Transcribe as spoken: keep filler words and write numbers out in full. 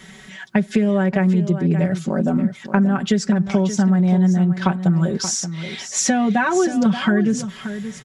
I feel like I, I need to like be there for them. There for I'm them. not just going to pull someone in and then cut them loose. Cut them loose. So that was so the that hardest, was the hardest